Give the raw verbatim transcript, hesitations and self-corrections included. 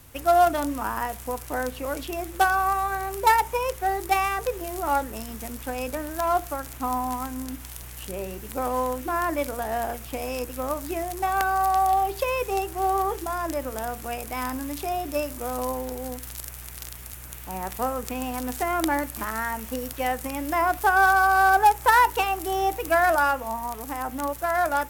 The golden wife, for for sure she's born. They'll take her down to New Orleans and trade her love for corn. Shady Grove, my little love, Shady Grove, you know. Shady Grove, my little love, way down in the Shady Grove. Apples in the summertime, peaches in the fall. If I can't get the girl I want, I'll have no girl at